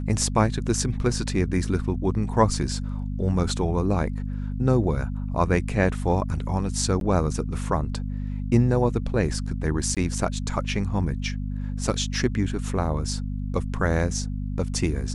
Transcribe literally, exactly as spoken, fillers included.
In spite of the simplicity of these little wooden crosses, almost all alike, nowhere are they cared for and honoured so well as at the front. In no other place could they receive such touching homage, such tribute of flowers, of prayers, of tears.